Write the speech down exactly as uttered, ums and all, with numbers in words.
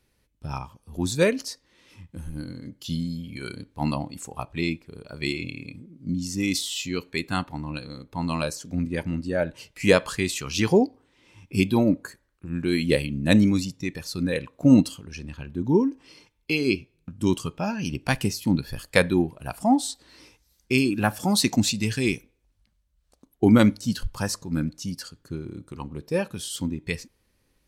par Roosevelt, euh, qui, euh, pendant, il faut rappeler, avait misé sur Pétain pendant la, pendant la Seconde Guerre mondiale, puis après sur Giraud, et donc le, il y a une animosité personnelle contre le général de Gaulle, et d'autre part, il n'est pas question de faire cadeau à la France, et la France est considérée au même titre, presque au même titre que, que l'Angleterre, que ce sont des,